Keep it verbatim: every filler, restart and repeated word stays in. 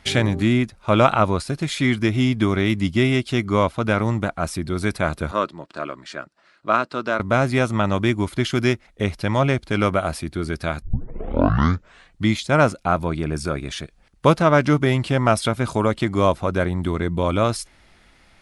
شنیدید؟ حالا اواسط شیردهی دوره دیگه‌ایه که گاوها در اون به اسیدوز تحت حاد مبتلا میشن و حتی در بعضی از منابع گفته شده احتمال ابتلا به اسیدوز تحت بیشتر از اوایل زایشه. با توجه به اینکه مصرف خوراک گاوها در این دوره بالاست،